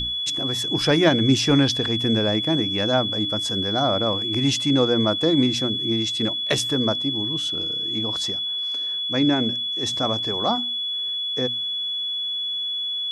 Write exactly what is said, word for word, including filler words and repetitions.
Usaian misioneste egiten dela ikan, egia da, aipatzen dela, giristino den batek, giristino ez den bati buruz uh, igortzia. Baina ez da bateola,